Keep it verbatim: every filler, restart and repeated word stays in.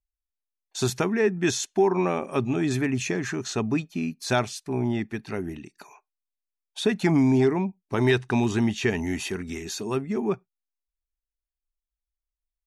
составляет бесспорно одно из величайших событий царствования Петра Великого. С этим миром, по меткому замечанию Сергея Соловьева,